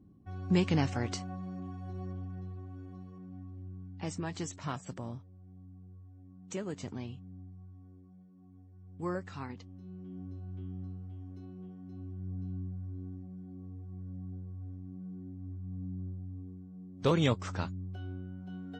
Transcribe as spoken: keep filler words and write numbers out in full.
Make an effort. As much as possible. Diligently. Work hard. Doryoku ka.